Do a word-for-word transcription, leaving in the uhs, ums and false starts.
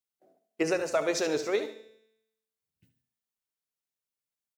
Is it established in history?